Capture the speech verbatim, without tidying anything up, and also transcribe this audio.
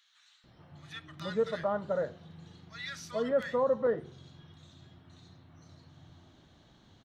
मुझे प्रदान करें। और ये सौ रुपये